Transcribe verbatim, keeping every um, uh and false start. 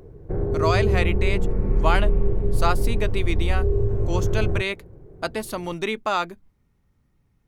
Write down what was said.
royal heritage, ਵਣ, ਸਾਹਸੀ ਗਤੀਵਿਧੀਆਂ, coastal break ਅਤੇ ਸਮੁੰਦਰੀ ਭਾਗ